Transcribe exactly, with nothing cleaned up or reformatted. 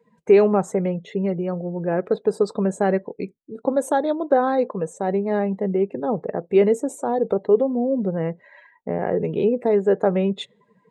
ter uma sementinha ali em algum lugar para as pessoas começarem a co e e começarem a mudar e começarem a entender que não, terapia é necessário para todo mundo, né. Eh, ninguém está exatamente